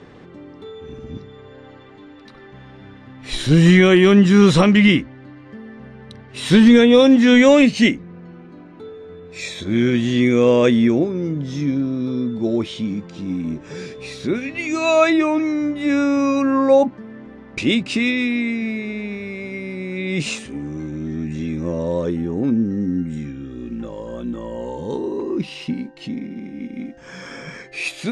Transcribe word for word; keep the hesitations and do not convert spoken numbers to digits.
羊がよんじゅうさんびき。羊がよんじゅうよんひき。羊がよんじゅうごひき。羊がよんじゅうろっぴき。羊がよんじゅうななひき。